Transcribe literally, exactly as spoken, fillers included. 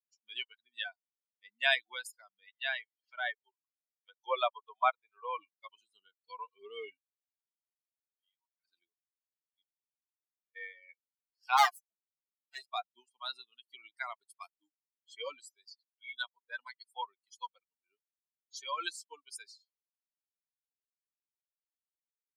με δύο παιχνίδια, εννιά η West Ham, εννιά η Freiburg, με γκολ από τον Μάρτιν Ρολ, κάπως έτσι το λένε, το Ρολ. Χαφ, παίζει παντού, στο μάνατζερ τον έχει κυριολεκτικά να παίξει παντού, σε όλες τις θέσεις. Είναι από τέρμα και φόρο και στόπερ νομίζω, σε όλες τις υπόλοιπες θέσεις.